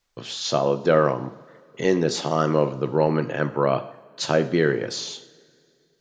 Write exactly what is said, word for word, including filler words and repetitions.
of Solidarum in the time of the Roman Emperor Tiberius.